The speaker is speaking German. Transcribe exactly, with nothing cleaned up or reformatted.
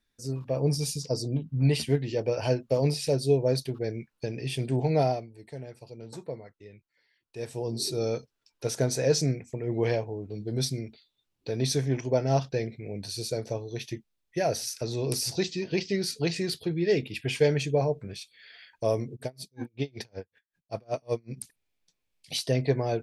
Also bei uns ist es, also n- nicht wirklich, aber halt bei uns ist es halt so, weißt du, wenn, wenn ich und du Hunger haben, wir können einfach in den Supermarkt gehen, der für uns äh, das ganze Essen von irgendwo herholt und wir müssen da nicht so viel drüber nachdenken und es ist einfach richtig, ja, es ist, also es ist richtig, richtiges, richtiges Privileg. Ich beschwere mich überhaupt nicht. Ähm, ganz im Gegenteil. Aber ähm, ich denke mal,